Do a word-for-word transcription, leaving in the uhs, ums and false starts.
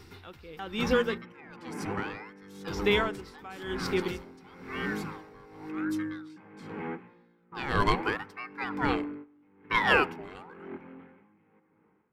Okay. Now these are the. They are the spiders. Skibidi.